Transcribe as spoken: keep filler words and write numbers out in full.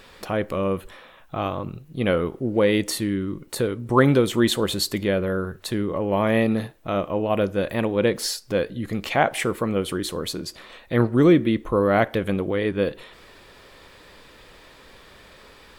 type of um, you know, way to to bring those resources together to align uh, a lot of the analytics that you can capture from those resources and really be proactive in the way that